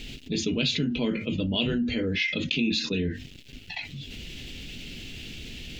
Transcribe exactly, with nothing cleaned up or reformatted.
is the western part of the modern parish of Kingsclere.